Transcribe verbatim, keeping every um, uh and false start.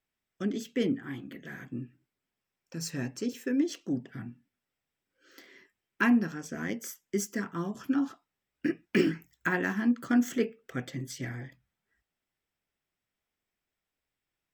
und ich bin eingeladen. Das hört sich für mich gut an. Andererseits ist da auch noch allerhand Konfliktpotenzial.